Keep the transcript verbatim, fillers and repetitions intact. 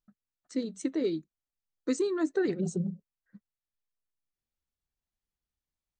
Sí, siete, pues sí, no está difícil.